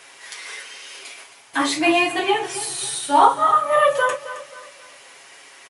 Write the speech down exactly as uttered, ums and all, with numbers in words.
Acho que ganhei esse da minha sogra.